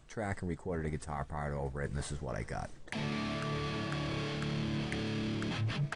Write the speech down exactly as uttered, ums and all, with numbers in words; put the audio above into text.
track and recorded a guitar part over it, and this is what I got.